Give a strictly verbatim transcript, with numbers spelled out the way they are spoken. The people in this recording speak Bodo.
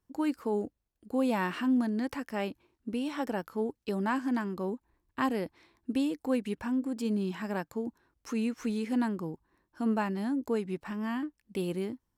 गयखौ, गयआ हां मोन्नो थाखाय बे हाग्राखौ एवना होनांगौ आरो बे गय बिफां गुदिनि हाग्राखौ फुयै फुयै होनांगौ, होमबानो गय बिफाङा देरो।